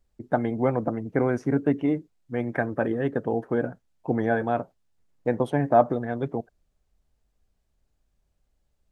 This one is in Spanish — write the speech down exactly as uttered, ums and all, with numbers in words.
Y también, bueno, también quiero decirte que me encantaría de que todo fuera comida de mar. Entonces estaba planeando que